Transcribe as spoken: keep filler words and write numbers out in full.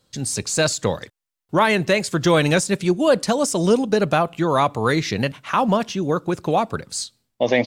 success story. Ryan, thanks for joining us. And if you would, tell us a little bit about your operation and how much you work with cooperatives. Well, thanks